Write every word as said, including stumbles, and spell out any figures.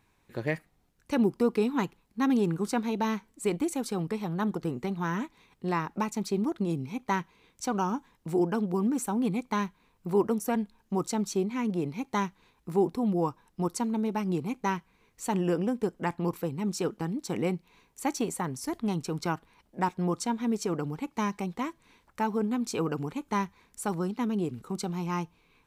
khác. Theo mục tiêu kế hoạch, năm hai nghìn không trăm hai mươi ba, diện tích gieo trồng cây hàng năm của tỉnh Thanh Hóa là ba trăm chín mươi mốt nghìn ha, trong đó vụ đông bốn mươi sáu nghìn ha, vụ đông xuân một trăm chín mươi hai nghìn ha, vụ thu mùa một trăm năm mươi ba nghìn ha. Sản lượng lương thực đạt một phẩy năm triệu tấn trở lên. Giá trị sản xuất ngành trồng trọt đạt một trăm hai mươi triệu đồng một ha canh tác, cao hơn năm triệu đồng một ha so với năm hai nghìn không trăm hai mươi hai.